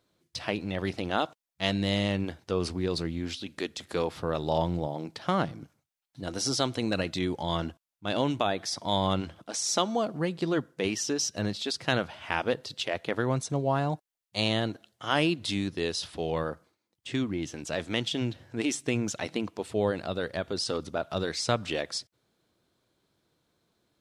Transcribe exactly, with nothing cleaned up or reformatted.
tighten everything up, and then those wheels are usually good to go for a long, long time. Now, this is something that I do on my own bikes on a somewhat regular basis, and it's just kind of habit to check every once in a while. And I do this for two reasons. I've mentioned these things, I think, before in other episodes about other subjects.